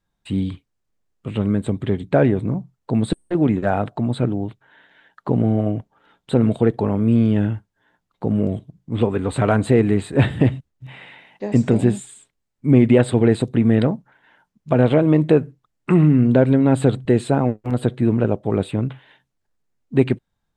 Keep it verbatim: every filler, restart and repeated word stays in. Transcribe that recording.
sí, pues realmente son prioritarios, ¿no? Como seguridad, como salud, como pues a lo mejor economía, como lo de los aranceles. Ya sé. Entonces, me iría sobre eso primero para realmente darle una certeza, una certidumbre a la población de que